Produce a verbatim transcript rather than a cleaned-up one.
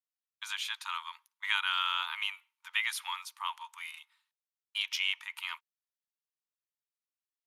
There's a shit ton of them. We got, uh, I mean, the biggest one's probably E G picking up